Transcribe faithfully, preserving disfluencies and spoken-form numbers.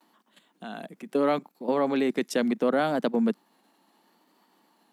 Ha, kita orang orang boleh kecam kita orang ataupun bet-